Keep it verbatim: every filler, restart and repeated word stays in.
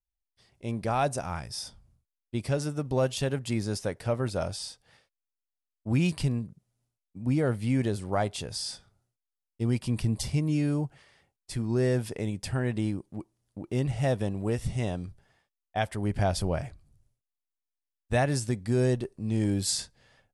In God's eyes, because of the bloodshed of Jesus that covers us, we can, we are viewed as righteous, and we can continue to live in eternity in heaven with him after we pass away. That is the good news